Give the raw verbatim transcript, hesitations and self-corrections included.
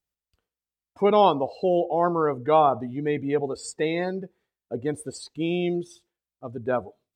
Put on the whole armor of God that you may be able to stand against the schemes of the devil.